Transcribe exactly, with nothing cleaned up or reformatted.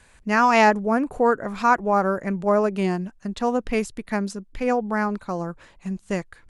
Now add one quart of hot water and boil again until the paste becomes a pale brown color and thick.